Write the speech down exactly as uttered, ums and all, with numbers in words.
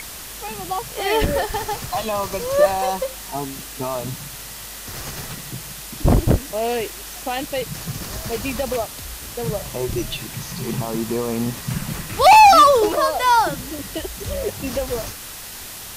Hello, but uh, I'm gone. Wait, try and fight. Wait, D, double up. Double up. Hey, big trickster, how are you doing? Woo! Calm down! D, double up.